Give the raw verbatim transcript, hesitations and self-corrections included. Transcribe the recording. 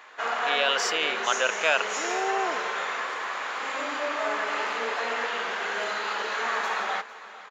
P L C Mother Care.